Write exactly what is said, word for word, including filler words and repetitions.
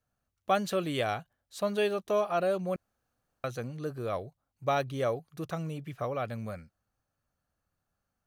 पांच'लीआ संजय दत्त आरो मनिरन्जन च'पड़ाजों लोगोआव 'बागी'आव दुथांनि बिफाव लादोंमोन।